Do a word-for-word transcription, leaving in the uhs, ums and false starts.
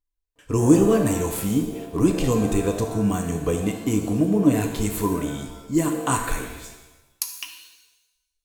Rũĩ rwa Nairobi rwĩ kilomita ithatũ kuma nyũmba-inĩ ĩĩ ngumo mũno ya kĩbũrũri ya Archives.